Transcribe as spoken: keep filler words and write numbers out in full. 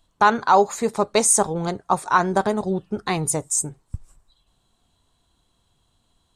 dann auch für Verbesserungen auf anderen Routen einsetzen.